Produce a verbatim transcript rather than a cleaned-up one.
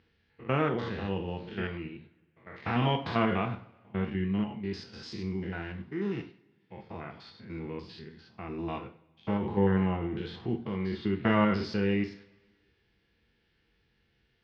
That was a hell of a lot of journey. I came October, I do not miss a single game, really, for playoffs in the World Series. I love it. Sean Corey and I were just hooked on this. We go overseas.